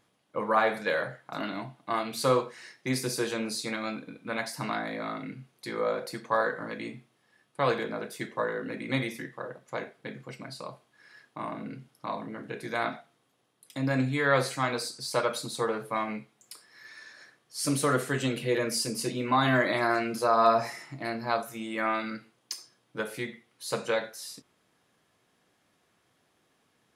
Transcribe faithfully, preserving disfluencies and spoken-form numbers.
arrive there. I don't know. Um, so these decisions, you know, the next time I um, do a two-part, or maybe probably do another two-part, or maybe maybe three-part. I'll try to maybe push myself. Um, I'll remember to do that. And then here I was trying to set up some sort of um, some sort of Phrygian cadence into E minor, and uh, and have the um, the fugue subject